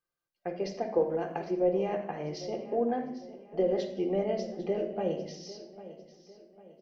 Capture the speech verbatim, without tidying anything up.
Aquesta cobla arribaria a ésser una de les primeres del país.